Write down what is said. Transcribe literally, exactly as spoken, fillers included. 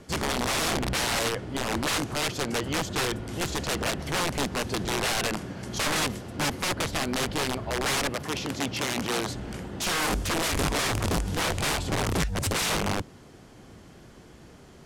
by, you know, one person that used to used to take like three people to do that, and so we've, we've focused on making a lot of efficiency changes to, to make it more possible.